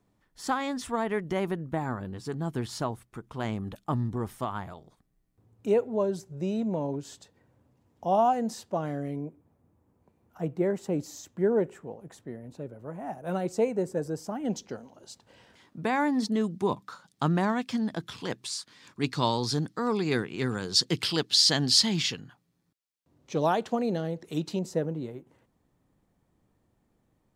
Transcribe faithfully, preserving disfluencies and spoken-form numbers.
Science writer David Barron is another self-proclaimed Umbraphile. It was the most awe-inspiring, I dare say spiritual experience I've ever had. And I say this as a science journalist. Barron's new book, American Eclipse, recalls an earlier era's eclipse sensation. July twenty-ninth, eighteen seventy-eight,